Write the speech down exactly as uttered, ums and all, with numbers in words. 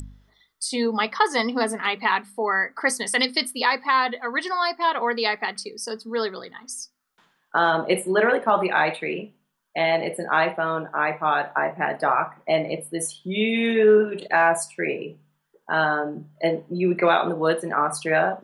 to my cousin who has an iPad for Christmas. And it fits the iPad, original iPad or the iPad two. So it's really, really nice. Um, it's literally called the iTree. And it's an iPhone, iPod, iPad dock. And it's this huge ass tree. Um, and you would go out in the woods in Austria